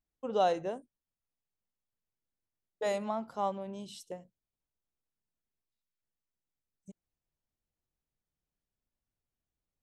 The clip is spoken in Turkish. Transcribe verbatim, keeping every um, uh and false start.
Buradaydı. Süleyman Kanuni işte.